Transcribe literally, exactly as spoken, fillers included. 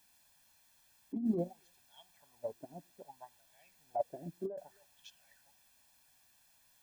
Pinion is de naam van de notatie om mandarijn in Latijnse lettergreep te schrijven.